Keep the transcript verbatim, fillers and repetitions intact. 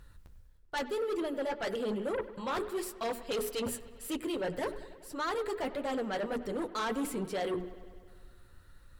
పద్దెనిమిది వందల పదిహేనులో మార్క్వెస్ ఆఫ్ హేస్టింగ్స్ సిక్రీ వద్ద స్మారక కట్టడాల మరమ్మతును ఆదేశించారు.